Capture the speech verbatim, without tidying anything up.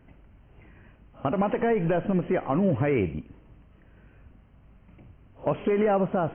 මට මතකයි එක්දාස් නවසිය අනූහය දී ඕස්ට්‍රේලියාව සහ